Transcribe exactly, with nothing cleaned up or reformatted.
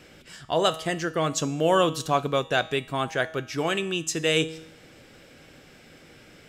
I'll have Kendrick on tomorrow to talk about that big contract, but joining me today